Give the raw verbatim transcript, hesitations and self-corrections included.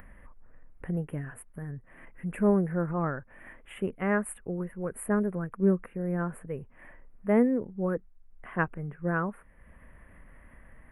Penny gasped then, controlling her horror. She asked with what sounded like real curiosity, "Then what happened, Ralph?"